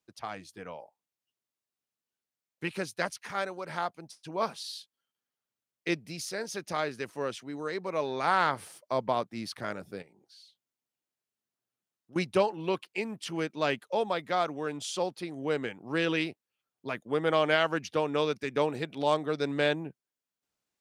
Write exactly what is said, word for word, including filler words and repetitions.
it all. Because that's kind of what happened to us. It desensitized it for us. We were able to laugh about these kind of things. We don't look into it like, oh my God, we're insulting women. Really? Like women on average don't know that they don't hit longer than men?